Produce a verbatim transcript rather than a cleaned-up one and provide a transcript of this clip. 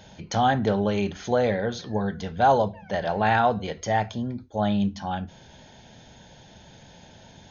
Time-delayed flares were developed that allowed the attacking plane time